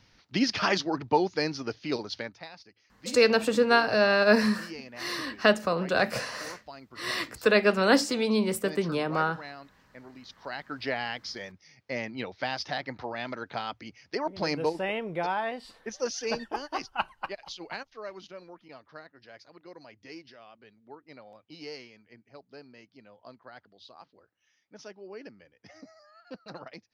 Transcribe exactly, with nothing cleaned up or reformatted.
These guys worked both ends of the field. It's fantastic. Jeszcze jedna przyczyna, e, headphone jack, którego dwanaście mini niestety nie ma. And release cracker jacks and and you know fast hack and parameter copy. They were playing the both. Same guys. It's the same guys. Yeah. So after I was done working on cracker jacks, I would go to my day job and work, you know, on E A and, and help them make you know uncrackable software. And it's like, well, wait a minute, right?